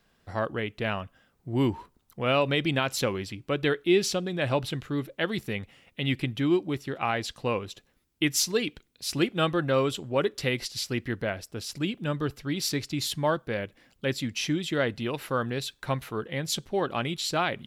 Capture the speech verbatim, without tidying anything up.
heart rate down. Woo. Well, maybe not so easy, but there is something that helps improve everything, and you can do it with your eyes closed. It's sleep. Sleep Number knows what it takes to sleep your best. The Sleep Number three sixty Smart Bed lets you choose your ideal firmness, comfort, and support on each side.